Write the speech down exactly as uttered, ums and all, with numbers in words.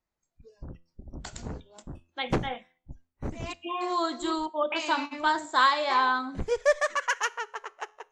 Tay, tay. Setuju, foto sampah sayang.